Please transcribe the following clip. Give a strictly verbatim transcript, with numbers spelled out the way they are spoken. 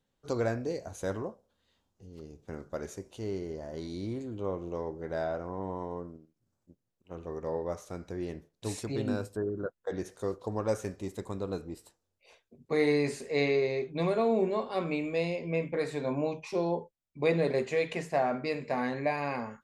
grande hacerlo, eh, pero me parece que ahí lo lograron, lo logró bastante bien. ¿Tú qué Sí, opinas de las pelis? Co- ¿Cómo las sentiste cuando las viste? pues eh, número uno, a mí me, me impresionó mucho, bueno, el hecho de que estaba ambientada en la,